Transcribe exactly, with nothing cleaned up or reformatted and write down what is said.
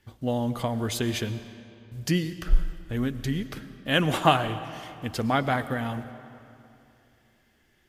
long conversation. Deep. They went deep and wide into my background,